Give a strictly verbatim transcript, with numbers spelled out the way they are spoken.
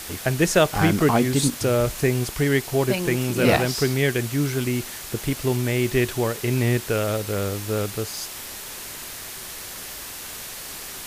And these are pre-produced uh, things, pre-recorded things, things that yes. are then premiered, and usually the people who made it, who are in it, uh, the the the